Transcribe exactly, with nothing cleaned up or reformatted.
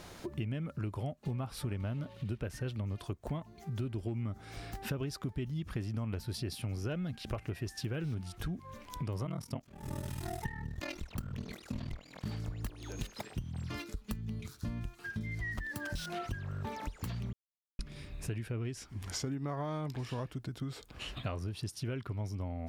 et même le grand Omar Soleiman, de passage dans notre coin de Drôme. Fabrice Copelli, président de l'association Z A M, qui porte le festival, nous dit tout dans un instant. Salut Fabrice. Salut Marin, bonjour à toutes et tous. Alors The Festival commence dans